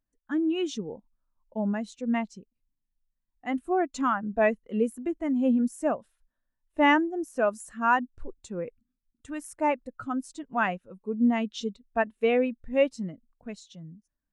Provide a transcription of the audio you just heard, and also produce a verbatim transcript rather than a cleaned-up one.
unusual, almost dramatic. And for a time both Elizabeth and he himself found themselves hard put to it to escape the constant wave of good-natured but very pertinent questions.